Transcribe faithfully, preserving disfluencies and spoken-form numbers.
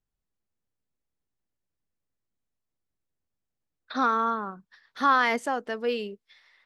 हाँ हाँ, ऐसा होता है वही।